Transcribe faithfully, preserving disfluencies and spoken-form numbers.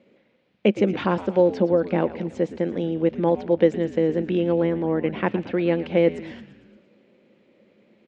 it's impossible to work out consistently with multiple businesses and being a landlord and having three young kids.